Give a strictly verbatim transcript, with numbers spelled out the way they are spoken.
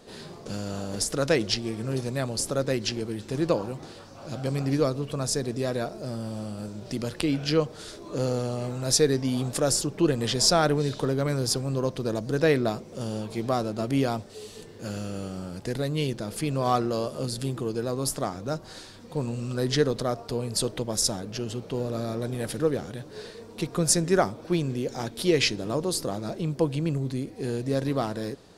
eh, strategiche, che noi riteniamo strategiche per il territorio. Abbiamo individuato tutta una serie di aree eh, di parcheggio, eh, una serie di infrastrutture necessarie, quindi il collegamento del secondo lotto della Bretella eh, che vada da via eh, Terragneta fino al svincolo dell'autostrada, con un leggero tratto in sottopassaggio sotto la, la linea ferroviaria, che consentirà quindi a chi esce dall'autostrada in pochi minuti eh, di arrivare